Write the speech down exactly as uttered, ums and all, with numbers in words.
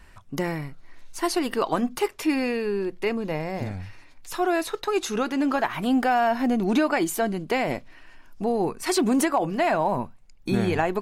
네. 사실 이게 언택트 때문에 네. 서로의 소통이 줄어드는 건 아닌가 하는 우려가 있었는데 뭐 사실 문제가 없네요. 이 네. 라이브